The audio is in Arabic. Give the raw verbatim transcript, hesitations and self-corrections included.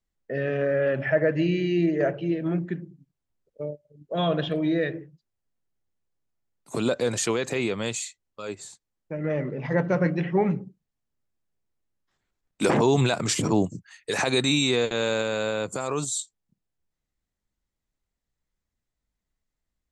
آه الحاجة دي أكيد ممكن. آه آه، نشويات. كلها نشويات هي، ماشي كويس. تمام. الحاجة بتاعتك دي لحوم؟ لحوم؟ لا مش لحوم. الحاجة دي آه، فيها رز؟